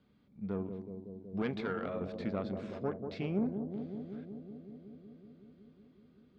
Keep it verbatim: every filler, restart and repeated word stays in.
the winter of two thousand fourteen.